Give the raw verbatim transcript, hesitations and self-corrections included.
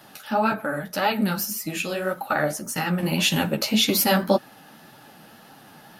However, diagnosis usually requires examination of a tissue sample